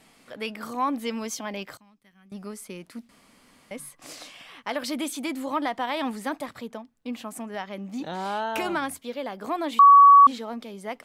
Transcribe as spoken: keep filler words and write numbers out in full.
des grandes émotions à l'écran. Terre Indigo, c'est tout. Alors j'ai décidé de vous rendre l'appareil en vous interprétant une chanson de R and B ah. que m'a inspiré la grande injustice de Jérôme Cahuzac